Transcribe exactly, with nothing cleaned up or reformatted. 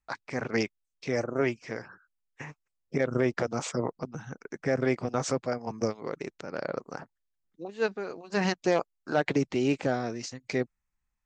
Ah, qué rico, qué rico, qué rico una sopa, qué rico una sopa de mondongo ahorita, la verdad. Mucha, mucha gente la critica, dicen que